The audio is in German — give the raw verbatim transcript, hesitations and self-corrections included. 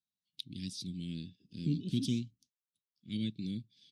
wie heißt es nochmal, ähm, Kürzung arbeiten, ne?